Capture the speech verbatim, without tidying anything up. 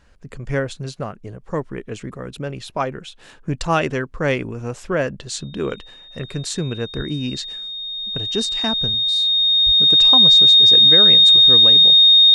The comparison is not inappropriate as regards many spiders, who tie their prey with a thread to subdue it and consume it at their ease. But it just happens that the Thomisus is at variance with her label.